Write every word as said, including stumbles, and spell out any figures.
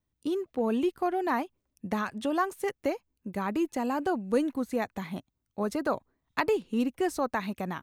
ᱤᱧ ᱯᱚᱞᱞᱤᱠᱚᱨᱱᱟᱭ ᱫᱟᱜᱡᱚᱞᱟᱝ ᱥᱮᱫᱛᱮ ᱜᱟᱹᱰᱤ ᱪᱟᱞᱟᱣ ᱫᱚ ᱵᱟᱹᱧ ᱠᱩᱥᱤᱭᱟᱜ ᱛᱟᱦᱮᱸ ᱚᱡᱮᱫᱚ ᱟᱹᱰᱤ ᱦᱤᱨᱠᱟᱹ ᱥᱚ ᱛᱟᱦᱮᱸ ᱠᱟᱱᱟ ᱾